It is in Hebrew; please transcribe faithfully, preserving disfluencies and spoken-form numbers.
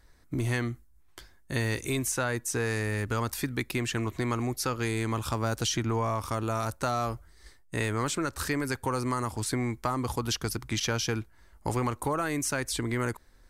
מהם אינסייטס ברמת פידבקים שהם נותנים על מוצרים, על חוויית השילוח, על האתר, ממש מנתחים את זה כל הזמן, אנחנו עושים פעם בחודש כזה פגישה של, עוברים על כל האינסייטס שמגיעים אלינו,